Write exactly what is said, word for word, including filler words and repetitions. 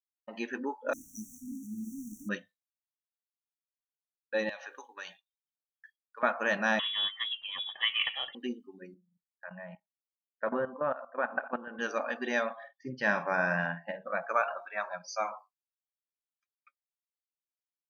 đăng ký Facebook uh, mình. Đây là Facebook của mình. Các bạn có thể like thông tin của mình hàng ngày. Cảm ơn các bạn đã quan tâm theo dõi video. Xin chào và hẹn gặp lại các bạn ở video ngày hôm sau.